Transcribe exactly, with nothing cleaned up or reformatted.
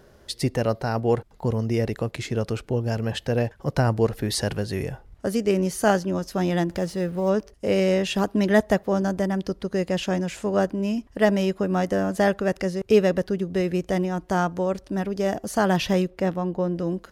Citera tábor, Korondi Erika kisiratos polgármestere, a tábor főszervezője. Az idén is száznyolcvan jelentkező volt, és hát még lettek volna, de nem tudtuk őket sajnos fogadni. Reméljük, hogy majd az elkövetkező években tudjuk bővíteni a tábort, mert ugye a szálláshelyükkel van gondunk.